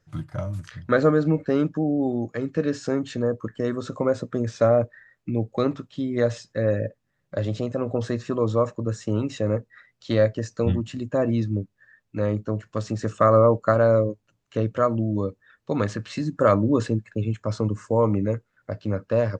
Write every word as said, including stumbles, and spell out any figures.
Complicado, cara. Mas ao mesmo tempo é interessante, né? Porque aí você começa a pensar no quanto que a, é, a gente entra no conceito filosófico da ciência, né? Que é a questão do Hum. utilitarismo, né? Então, tipo assim, você fala, ah, o cara quer ir pra Lua. Pô, mas você precisa ir pra Lua, sendo que tem gente passando fome, né? Aqui na Terra.